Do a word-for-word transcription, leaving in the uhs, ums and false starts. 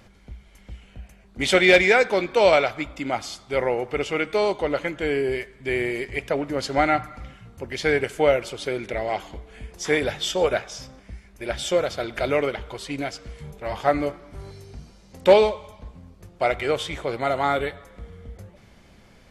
Mi solidaridad con todas las víctimas de robo, pero sobre todo con la gente de, de esta última semana, porque sé del esfuerzo, sé del trabajo, sé de las horas, de las horas al calor de las cocinas, trabajando, todo para que dos hijos de mala madre